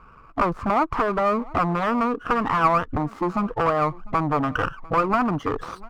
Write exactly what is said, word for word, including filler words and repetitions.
A small turbot and marinate for an hour in seasoned oil and vinegar or lemon juice.